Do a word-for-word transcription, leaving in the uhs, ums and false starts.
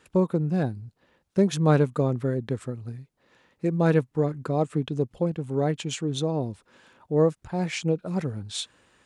spoken then, things might have gone very differently. It might have brought Godfrey to the point of righteous resolve, or of passionate utterance.